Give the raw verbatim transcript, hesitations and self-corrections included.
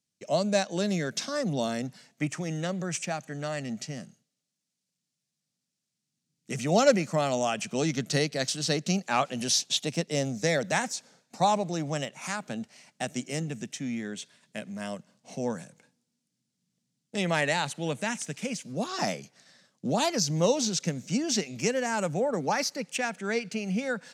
on that linear timeline between Numbers chapter nine and ten. If you want to be chronological, you could take Exodus eighteen out and just stick it in there. That's probably when it happened at the end of the two years at Mount Horeb. Now you might ask, well, if that's the case, why? Why does Moses confuse it and get it out of order? Why stick chapter eighteen here